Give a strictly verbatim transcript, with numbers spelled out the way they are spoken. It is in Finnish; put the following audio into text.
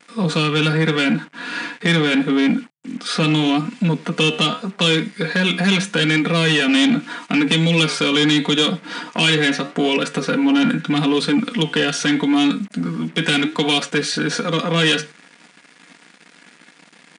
osaa vielä hirveän, hirveän hyvin sanoa, mutta tota, toi Hel- Hellsteinin Raija, niin ainakin mulle se oli niin kuin jo aiheensa puolesta semmoinen, että mä halusin lukea sen, kun mä oon pitänyt kovasti siis Raijasta